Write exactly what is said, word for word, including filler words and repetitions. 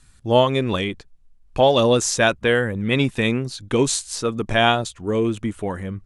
Long and late, Paul Ellis sat there, and many things, ghosts of the past, rose before him.